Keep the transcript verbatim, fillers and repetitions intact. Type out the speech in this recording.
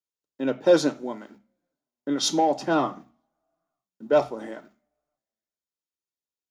and a peasant woman in a small town in Bethlehem.